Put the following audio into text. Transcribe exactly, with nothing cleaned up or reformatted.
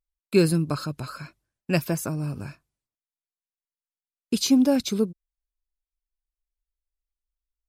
Gözüm baxa-baxa, nəfəs ala-ala. İçimdə açılıb